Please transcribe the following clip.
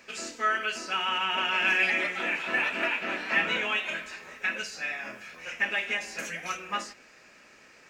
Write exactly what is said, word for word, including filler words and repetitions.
Spermicide and the ointment and the salve, and I guess everyone must